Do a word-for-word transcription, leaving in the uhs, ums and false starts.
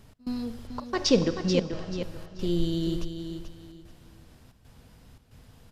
Ừm, có phát triển được nhiều thì